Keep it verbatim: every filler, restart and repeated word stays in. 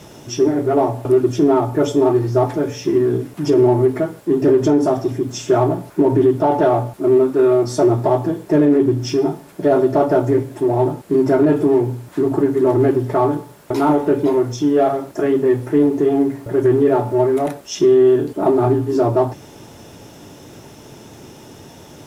Și merg de la medicina personalizată și genomică, inteligența artificială, mobilitatea în sănătate, telemedicină, realitatea virtuală, internetul lucrurilor medicale, nanotehnologia, trei D printing, prevenirea bolilor și analiza datelor.